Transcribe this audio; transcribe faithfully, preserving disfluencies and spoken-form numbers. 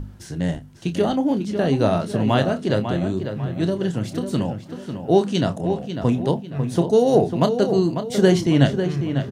ですね、結局あの本自体がその前田明という ユーダブリューエス の一つの大きなこのポイント、そこを全く取材していない。